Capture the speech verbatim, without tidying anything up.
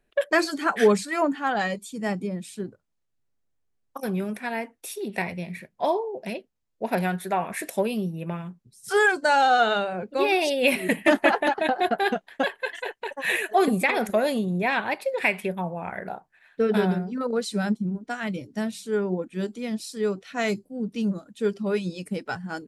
但是它我是用它来替代电视的。哦，你用它来替代电视。哦，哎，我好像知道了，是投影仪吗？是的，恭喜！耶！哦，你家有投影仪呀？啊，这个还挺好玩儿的。对对对，嗯，因为我喜欢屏幕大一点，但是我觉得电视又太固定了，就是投影仪可以把它